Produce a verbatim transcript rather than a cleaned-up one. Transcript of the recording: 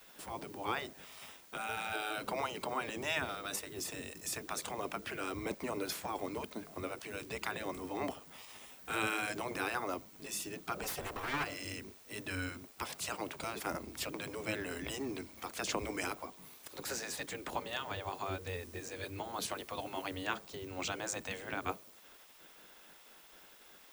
Fort de Bourail. Euh, comment, comment elle est née euh, bah c'est, c'est, c'est parce qu'on n'a pas pu la maintenir notre foire en août, on n'a pas pu la décaler en novembre. Euh, donc derrière, on a décidé de ne pas baisser les bras et, et de partir, en tout cas, enfin, sur de nouvelles lignes, de partir sur Nouméa, quoi. Donc ça, c'est, c'est une première. Il va y avoir euh, des, des événements sur l'hippodrome Henri Millard qui n'ont jamais été vus là-bas.